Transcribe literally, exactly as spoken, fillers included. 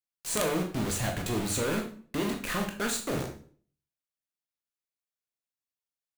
So, he was happy to observe, did Count Ursel.